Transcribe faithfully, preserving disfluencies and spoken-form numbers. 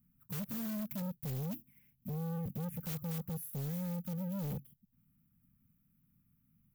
controlando quem tem e, e ficar com uma pessoa todo dia.